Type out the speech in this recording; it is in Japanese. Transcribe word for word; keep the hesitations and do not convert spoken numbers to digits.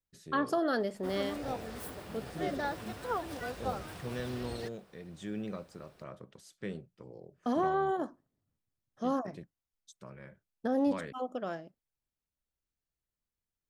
ですあ、よ。そうなんですね。なんだ、それ出してからもらうか。去年のえじゅうにがつだったら、ちょっとスペインとフランスああ、はい。行ってましたね。何日はい。間くらい？